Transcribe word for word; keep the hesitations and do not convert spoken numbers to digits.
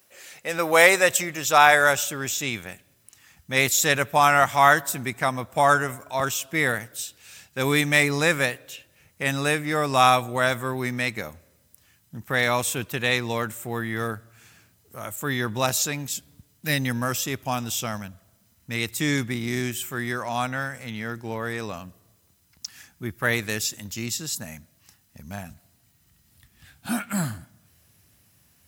in the way that you desire us to receive it. May it sit upon our hearts and become a part of our spirits, that we may live it and live your love wherever we may go. We pray also today, Lord, for your uh, for your blessings and your mercy upon the sermon. May it too be used for your honor and your glory alone. We pray this in Jesus' name. Amen.